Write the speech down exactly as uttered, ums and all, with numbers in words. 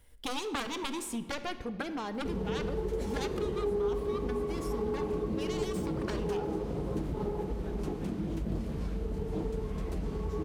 केईं बारी मेरी सीटै पर ठुड्डे मारने दे बाद यात्री गी माफी मंगदे सुनना मेरे लेई सुखदाई है।